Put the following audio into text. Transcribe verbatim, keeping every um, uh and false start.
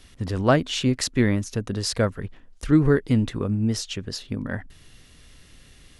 The delight she experienced at the discovery threw her into a mischievous humor.